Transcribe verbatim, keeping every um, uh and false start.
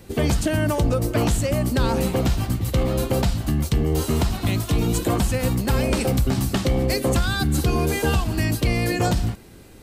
Bass turn on the bass at night, and King's Cross at night. It's time to move it on and give it up.